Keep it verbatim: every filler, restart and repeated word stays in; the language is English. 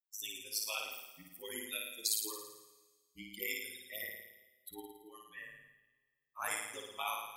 thing in his life, before he left this world, he gave an egg to a poor man. I am the mouth